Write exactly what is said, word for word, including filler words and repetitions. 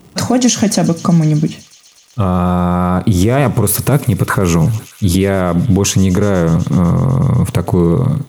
Подходишь хотя бы к кому-нибудь? А, я просто так не подхожу. Я больше не играю а, в такую